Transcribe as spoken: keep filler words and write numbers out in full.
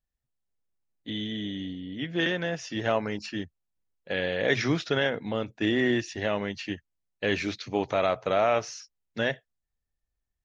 e, e ver, né, se realmente é, é justo, né, manter, se realmente é justo voltar atrás, né?